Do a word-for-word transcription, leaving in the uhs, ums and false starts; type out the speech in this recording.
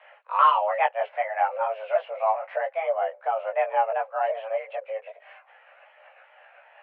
Oh, we got this figured out, Moses. This was all a trick anyway, because I didn't have enough grains in Egypt.